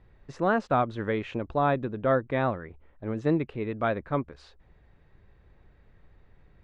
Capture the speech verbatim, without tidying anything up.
This last observation applied to the dark gallery and was indicated by the compass.